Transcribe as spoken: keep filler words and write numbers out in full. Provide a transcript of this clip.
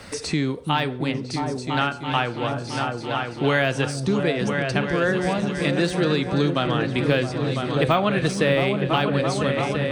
to I went, not I was. Whereas estuve is the temporary one, and this really blew my mind because if I wanted to say I went swimming,